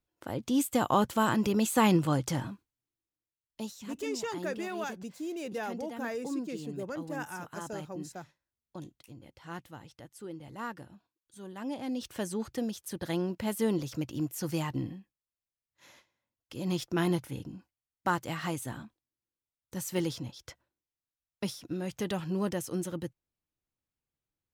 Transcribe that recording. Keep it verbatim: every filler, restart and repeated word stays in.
weil dies der Ort war, an dem ich sein wollte. Ich hatte mir eingeredet, ich könnte damit umgehen, mit Owen zu arbeiten. Und in der Tat war ich dazu in der Lage, solange er nicht versuchte, mich zu drängen, persönlich mit ihm zu werden. »Geh nicht meinetwegen«, bat er heiser. »Das will ich nicht. Ich möchte doch nur, dass unsere Beziehung